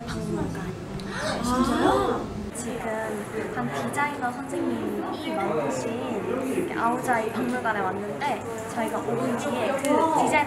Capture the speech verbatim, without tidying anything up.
박물관. 아, 진짜요? 지금 한 디자이너 선생님이 만드신 아우자이 박물관에 왔는데 저희가 오 분 뒤에 그 디자이너